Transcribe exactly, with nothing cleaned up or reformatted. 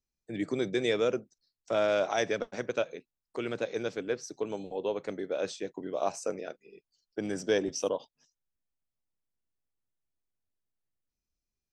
ان بيكون الدنيا برد، فعادي انا بحب اتقل. كل ما تقلنا في اللبس كل ما الموضوع كان بيبقى اشيك وبيبقى احسن يعني بالنسبه لي بصراحه.